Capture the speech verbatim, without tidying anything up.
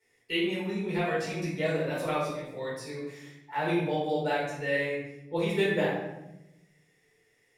Damian Lee, we have our team together, that's what I was looking forward to. Having Bol Bol back today well, he's been back.